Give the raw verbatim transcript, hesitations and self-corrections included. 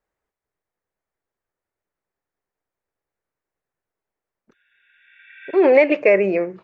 مم، نيلي كريم.